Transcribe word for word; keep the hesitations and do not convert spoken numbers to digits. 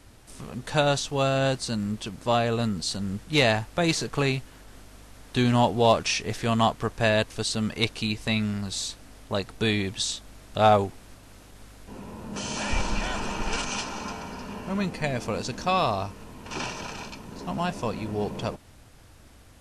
curse words and violence, and yeah, basically do not watch if you're not prepared for some icky things like boobs. Oh. I mean careful, it's a car. It's not my fault you walked up